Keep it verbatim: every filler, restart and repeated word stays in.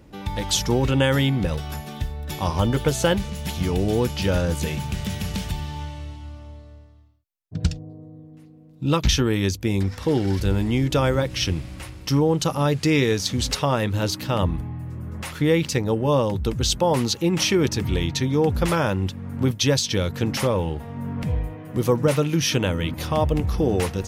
Extraordinary milk. one hundred percent pure Jersey. Luxury is being pulled in a new direction, drawn to ideas whose time has come, creating a world that responds intuitively to your command with gesture control. With a revolutionary carbon core that